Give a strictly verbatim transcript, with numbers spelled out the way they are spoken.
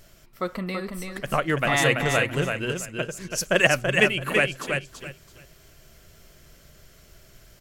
For Canutes. For Canutes. I thought you were about to say, because I live this. This. This. This. This. This. This. This. This. This. This. This. This. This. This.